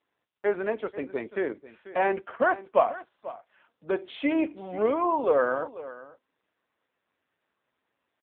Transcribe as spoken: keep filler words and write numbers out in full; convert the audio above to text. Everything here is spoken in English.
Here's an interesting thing, too. And Crispus, the chief ruler